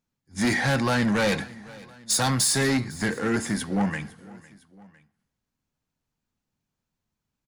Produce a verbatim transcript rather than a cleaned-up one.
The headline read, "Some say the Earth is warming."